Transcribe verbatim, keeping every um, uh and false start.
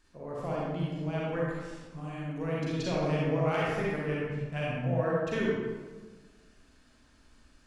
Or if I meet Lambrick, I am going to tell him what I think of him and more too.